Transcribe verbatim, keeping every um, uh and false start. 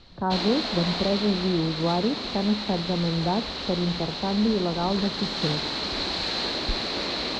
Casos d'empreses i usuaris que han estat demandats per intercanvi il·legal de fitxers.